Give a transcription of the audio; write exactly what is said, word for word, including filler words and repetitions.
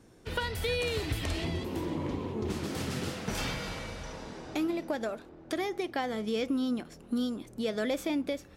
En el Ecuador, tres de cada diez niños, niñas y adolescentes